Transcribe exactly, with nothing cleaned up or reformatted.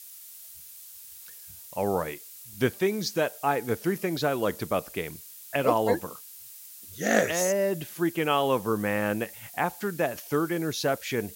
All right. The things that I, the three things I liked about the game. Ed okay. Oliver. Yes. Ed freaking Oliver, man. After that third interception,